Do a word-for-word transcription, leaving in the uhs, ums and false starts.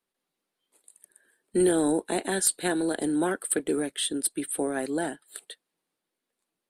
No, I asked Pamela and Mark for directions before I left.